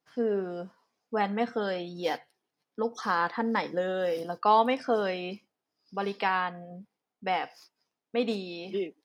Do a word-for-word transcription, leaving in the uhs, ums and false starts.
คือแวนไม่เคยเหยียดลูกค้าท่านไหนเลยแล้วก็ไม่เคยบริการแบบไม่ดี